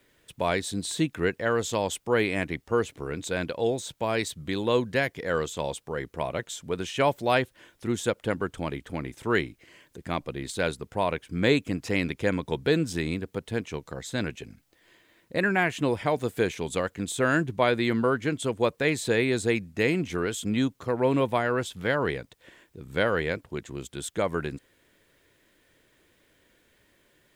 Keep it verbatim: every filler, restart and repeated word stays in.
Spice and Secret aerosol spray antiperspirants and Old Spice Below Deck aerosol spray products with a shelf life through September twenty twenty-three. The company says the products may contain the chemical benzene, a potential carcinogen. International health officials are concerned by the emergence of what they say is a dangerous new coronavirus variant. The variant, which was discovered in